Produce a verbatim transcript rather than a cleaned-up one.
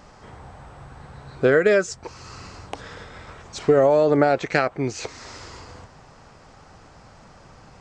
There it is. It's where all the magic happens.